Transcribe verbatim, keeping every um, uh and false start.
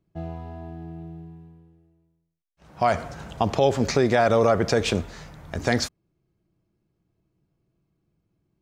Hi, I'm Paul from ClearGuard Auto Protection, and thanks for